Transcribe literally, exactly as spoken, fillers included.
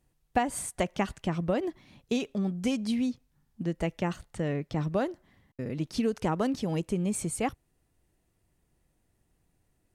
passe ta carte carbone et on déduit de ta carte carbone euh, les kilos de carbone qui ont été nécessaires.